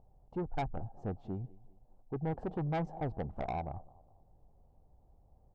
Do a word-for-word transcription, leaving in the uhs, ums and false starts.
"Dear Papa," said she, "would make such a nice husband for Alma."